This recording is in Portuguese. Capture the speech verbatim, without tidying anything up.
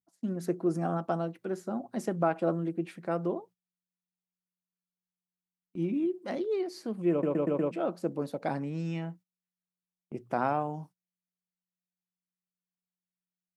Sim, você cozinha ela na panela de pressão, aí você bate ela no liquidificador e é isso, virou você põe sua carninha, e tal.